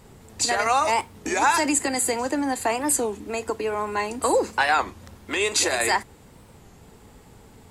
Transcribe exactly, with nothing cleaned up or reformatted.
Cheryl? Uh, yeah? He said he's going to sing with him in the final, so make up your own mind. Oh, I am. Me and Shay. Exactly.